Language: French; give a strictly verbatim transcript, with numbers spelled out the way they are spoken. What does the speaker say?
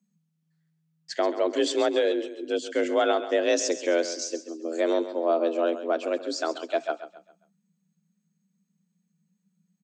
Parce qu'en plus, moi, de, de ce que je vois, l'intérêt, c'est que si c'est vraiment pour réduire les courbatures et tout, c'est un truc à faire.